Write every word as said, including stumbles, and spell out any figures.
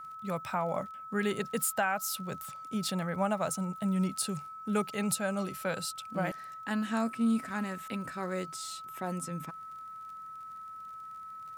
your power. Really, it, it starts with each and every one of us, and, and you need to look internally first, right? And how can you kind of encourage friends and family?